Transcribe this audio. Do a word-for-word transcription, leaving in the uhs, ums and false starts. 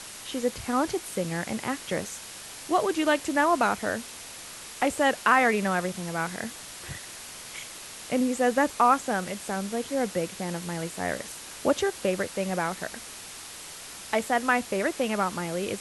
She's a talented singer and actress. What would you like to know about her? I said, I already know everything about her. And he says, that's awesome. It sounds like you're a big fan of Miley Cyrus. What's your favorite thing about her? I said my favorite thing about Miley is